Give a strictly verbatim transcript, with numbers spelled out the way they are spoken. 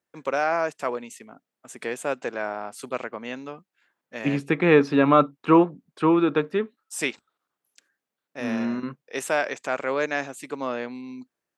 temporada está buenísima, así que esa te la súper recomiendo. Eh, ¿Dijiste que se llama True, True Detective? Sí. Eh, mm. Esa está re buena, es así como de un